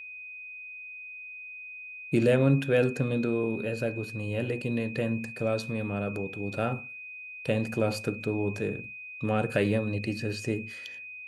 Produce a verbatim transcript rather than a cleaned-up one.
Eleven twelfth में तो ऐसा कुछ नहीं है, लेकिन टेंथ क्लास में हमारा बहुत वो था। टेंथ क्लास तक तो वो थे, मार खाई है हमने टीचर से।